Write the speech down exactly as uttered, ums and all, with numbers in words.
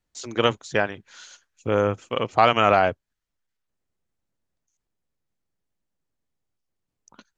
احسن جرافيكس يعني في في في عالم الالعاب.